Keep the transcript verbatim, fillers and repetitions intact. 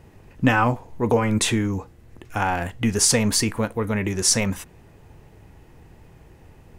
Now we're going to uh, do the same sequence. We're going to do the same thing.